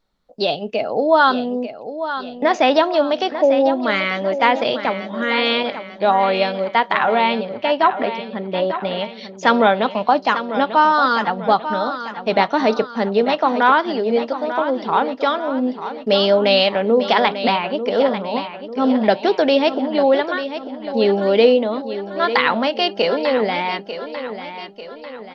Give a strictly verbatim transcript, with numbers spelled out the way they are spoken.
dạng kiểu um, dạng kiểu um, nó sẽ giống như mấy cái khu mà người ta sẽ trồng hoa, rồi người ta tạo ra những cái góc để chụp hình đẹp nè, xong rồi nó còn có trồng nó có động vật nữa, thì bà có thể chụp hình với mấy con đó. Ví dụ như tôi cũng có nuôi thỏ, nuôi chó, nuôi mèo nè, rồi nuôi cả lạc đà cái kiểu là nữa. Hôm đợt trước tôi đi thấy cũng vui lắm á, nhiều người đi nữa. Nó tạo mấy cái kiểu như là